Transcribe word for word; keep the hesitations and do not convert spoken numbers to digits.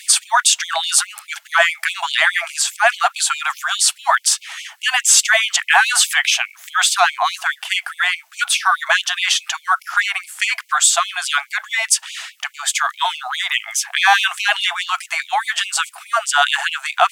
sports journalism with Brian Gumbel airing his final episode of Real Sports. Then it's Strange as Fiction. First-time author Kay Crane puts her imagination to work creating fake personas on Goodreads to boost her own ratings. And finally, we look at the origins of Kwanzaa ahead of the